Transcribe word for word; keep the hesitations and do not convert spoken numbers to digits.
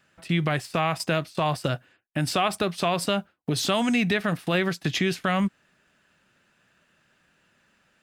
to you by Sauced Up Salsa. And Sauced Up Salsa, with so many different flavors to choose from,